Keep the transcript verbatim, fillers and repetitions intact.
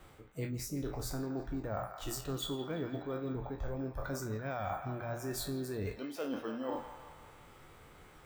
emisinde kusana omupiira Kizito Nsubuga y'omu ku bagenda okwetaba mu mpaka zino era ng'azeesunze. Emisanyufu nnyo